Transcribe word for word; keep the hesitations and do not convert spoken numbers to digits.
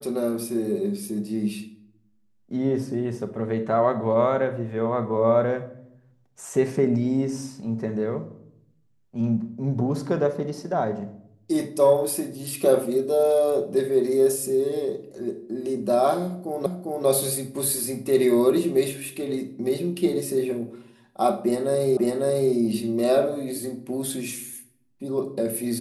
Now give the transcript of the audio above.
né? Você, você diz. Isso, isso, aproveitar o agora, viver o agora, ser feliz, entendeu? Em, em busca da felicidade. Então você diz que a vida deveria ser li- lidar com, com nossos impulsos interiores, mesmo que, ele, mesmo que eles sejam apenas, apenas meros impulsos filo- é,